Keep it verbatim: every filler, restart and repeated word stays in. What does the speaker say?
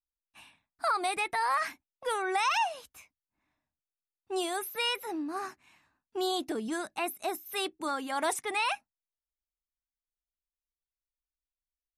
おめでとう。グレート。ニューシーズンもミーと ユーエスエス シップをよろしくね。